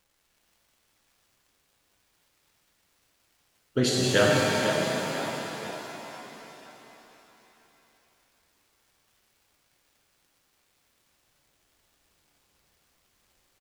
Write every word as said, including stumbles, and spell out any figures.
Richtig, ja.